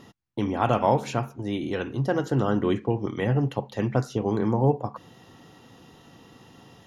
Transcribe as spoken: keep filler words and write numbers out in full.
Im Jahr darauf schafften sie ihren internationalen Durchbruch mit mehreren Top-Ten-Platzierungen im Europacup.